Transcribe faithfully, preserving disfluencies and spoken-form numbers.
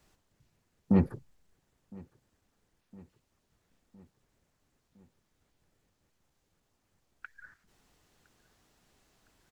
Hı.